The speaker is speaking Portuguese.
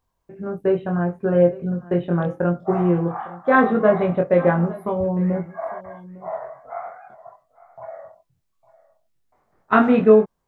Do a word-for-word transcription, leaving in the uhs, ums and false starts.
que nos deixa mais leve, que nos deixa mais tranquilo, que ajuda a gente a pegar no sono. Amiga,